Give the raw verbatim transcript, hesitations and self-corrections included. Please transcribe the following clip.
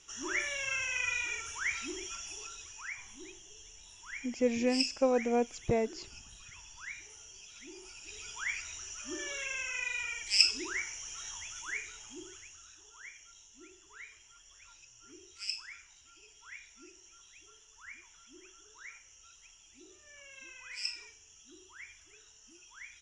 дзержинского, двадцать пять.